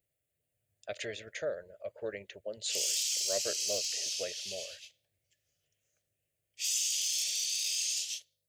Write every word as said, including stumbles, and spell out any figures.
After his return, according to one source, Robert loved his wife more.